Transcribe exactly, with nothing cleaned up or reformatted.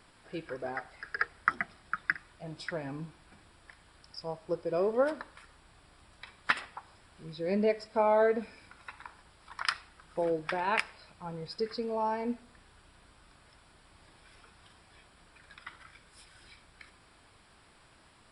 paperback and trim. So I'll flip it over. Use your index card. Fold back on your stitching line.